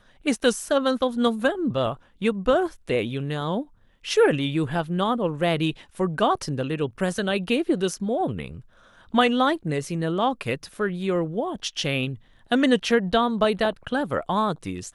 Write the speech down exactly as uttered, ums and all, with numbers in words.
It's the seventh of November, your birthday, you know. Surely you have not already forgotten the little present I gave you this morning. My likeness in a locket for your watch chain, a miniature done by that clever artist.